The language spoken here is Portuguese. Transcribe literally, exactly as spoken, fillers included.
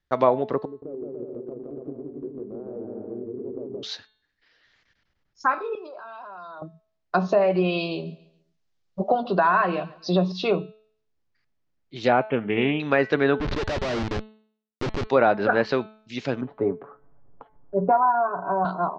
acabar uma pra começar outra. Sabe a, a série O Conto da Aia? Você já assistiu? Já também, mas também não consegui acabar ainda. Duas temporadas, mas essa eu vi faz muito tempo. Aquela, a, a,